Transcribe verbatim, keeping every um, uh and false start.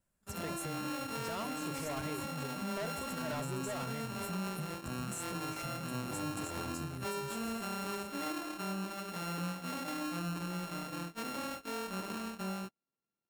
जाम सुठो आहे पर कुछ खराबियूं बि आहिनि।